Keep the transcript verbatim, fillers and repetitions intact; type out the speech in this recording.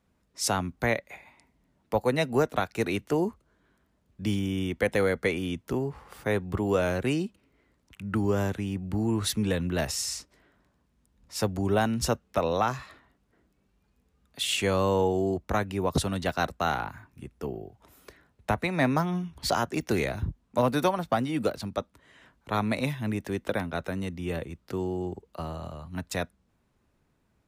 sampai pokoknya gue terakhir itu di P T W P I itu Februari dua ribu sembilan belas, sebulan setelah show Pragiwaksono Jakarta gitu. Tapi memang saat itu ya, waktu itu Mas Panji juga sempat rame ya yang di Twitter yang katanya dia itu uh, ngechat